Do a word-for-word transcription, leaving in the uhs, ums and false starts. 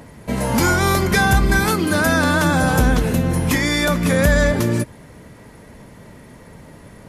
눈 감는 날 기억해.